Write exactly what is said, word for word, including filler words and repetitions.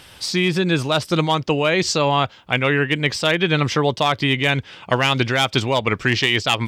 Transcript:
season is less than a month away, so uh, I know you're getting excited, and I'm sure we'll talk to you again around the draft as well, but appreciate you stopping by.